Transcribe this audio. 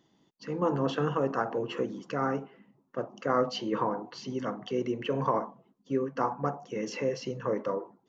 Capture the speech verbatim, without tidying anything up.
請問我想去大埔翠怡街佛教慈航士林紀念中學，要搭乜嘢車先去到